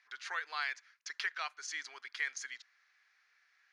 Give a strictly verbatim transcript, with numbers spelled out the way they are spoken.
Detroit Lions to kick off the season with the Kansas City